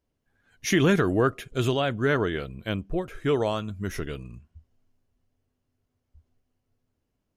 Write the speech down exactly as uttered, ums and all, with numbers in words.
She later worked as a librarian in Port Huron, Michigan.